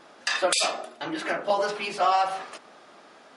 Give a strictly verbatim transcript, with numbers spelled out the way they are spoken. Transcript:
So I'm just going to pull this piece off.